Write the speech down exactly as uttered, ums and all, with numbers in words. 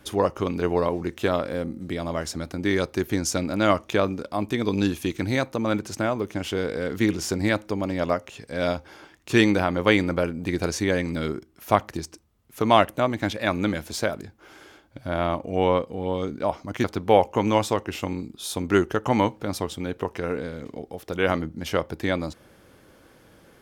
våra kunder i våra olika eh, ben av verksamheten, det är att det finns en, en ökad, antingen då nyfikenhet om man är lite snäll och kanske eh, vilsenhet om man är elak, eh, kring det här med vad innebär digitalisering nu faktiskt för marknaden, men kanske ännu mer för sälj. Uh, och, och ja, man kan ju efter bakom några saker som, som brukar komma upp. En sak som ni plockar uh, ofta, det är det här med, med köpbeteenden.